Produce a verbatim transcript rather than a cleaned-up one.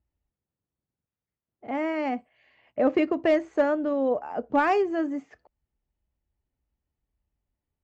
É, eu fico pensando ah, quais as